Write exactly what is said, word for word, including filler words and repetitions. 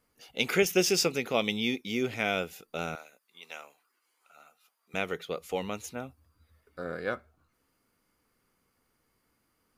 And Chris, this is something cool. I mean, you you have uh, you know, uh, Mavericks. What, four months now? Uh, yeah.